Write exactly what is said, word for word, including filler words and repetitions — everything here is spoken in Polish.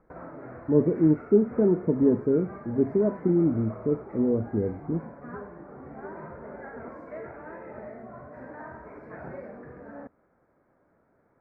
Może instynktem kobiety wysyła przy nim bliskość anioła śmierci?